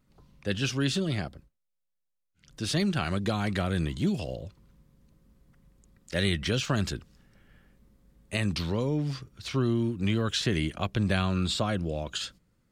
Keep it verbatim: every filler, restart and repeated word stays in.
that just recently happened. At the same time, a guy got in a U-Haul that he had just rented and drove through New York City up and down sidewalks